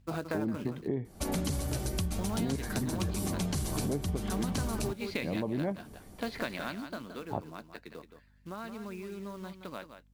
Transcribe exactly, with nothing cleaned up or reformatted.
働くの。この世で金持ちになったのはたまたまご時世にあったんだ。確かにあなたの努力もあったけど、周りも有能な人が